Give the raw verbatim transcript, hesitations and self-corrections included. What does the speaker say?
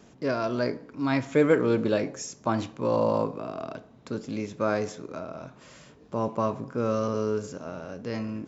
ya, like my favourite will be like SpongeBob, uh, Totally Spies, uh Powerpuff Girls, uh then